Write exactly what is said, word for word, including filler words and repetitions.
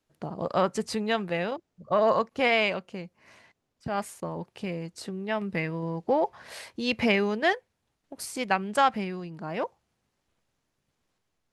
어, 어째 중년 배우? 어, 오케이, 오케이. 좋았어. 오케이. 중년 배우고, 이 배우는 혹시 남자 배우인가요?